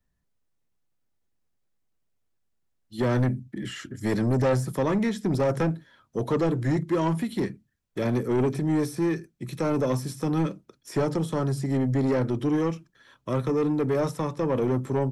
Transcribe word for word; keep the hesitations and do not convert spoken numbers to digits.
Yani şu verimli dersi falan geçtim. Zaten o kadar büyük bir amfi ki. Yani öğretim üyesi iki tane de asistanı tiyatro sahnesi gibi bir yerde duruyor. Arkalarında beyaz tahta var. Öyle prom